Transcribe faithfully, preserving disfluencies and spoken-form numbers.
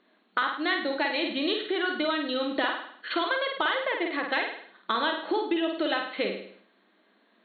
আপনার দোকানে জিনিস ফেরত দেওয়ার নিয়মটা সমানে পাল্টাতে থাকায় আমার খুব বিরক্ত লাগছে।